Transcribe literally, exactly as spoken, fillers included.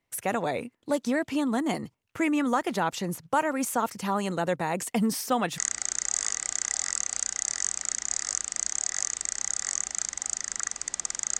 getaway, like European linen, premium luggage options, buttery soft Italian leather bags, and so much.